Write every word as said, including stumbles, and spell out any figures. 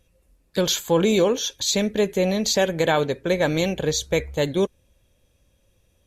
Els folíols sempre tenen cert grau de plegament respecte a llur base.